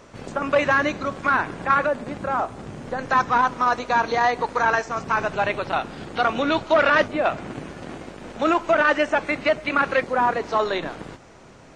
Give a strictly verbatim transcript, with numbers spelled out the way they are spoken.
संवैधानिक रूपमा कागजभित्र जनताको हातमा अधिकार ल्याएको कुरालाई संस्थागत गरेको छ। तर मुलुकको राज्य मुलुकको राज्य शक्ति त्यति मात्रै कुराहरूले चल्दैन।